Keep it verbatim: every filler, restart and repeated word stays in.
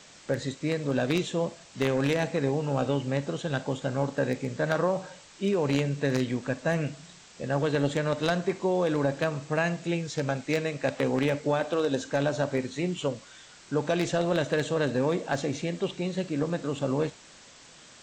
persistiendo el aviso de oleaje de uno a dos metros en la costa norte de Quintana Roo y oriente de Yucatán. En aguas del Océano Atlántico, el huracán Franklin se mantiene en categoría cuatro de la escala Saffir-Simpson, localizado a las tres horas de hoy a seiscientos quince kilómetros al oeste